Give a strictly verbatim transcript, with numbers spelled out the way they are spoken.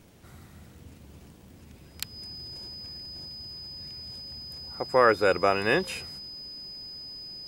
How far is that? About an inch?